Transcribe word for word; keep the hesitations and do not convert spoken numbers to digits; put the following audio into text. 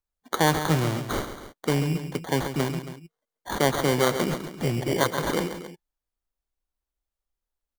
Caution: Things the postman, special reference in the episode.